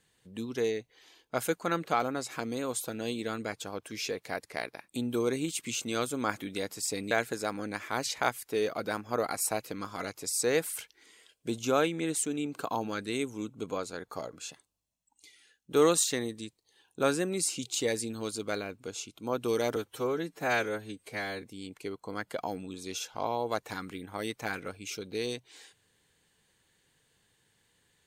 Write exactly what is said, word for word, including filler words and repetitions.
دوره و فکر کنم تا الان از همه استان‌های ایران بچه‌ها توش شرکت کردن. این دوره هیچ پیش نیاز و محدودیت سنی، ظرف زمان هشت هفته آدم‌ها رو از سطح مهارت صفر به جایی میرسونیم که آماده ورود به بازار کار میشن. درست شنیدید. لازم نیست هیچی از این حوزه بلد باشید. ما دوره رو طوری طراحی کردیم که به کمک آموزش‌ها و تمرین‌های طراحی شده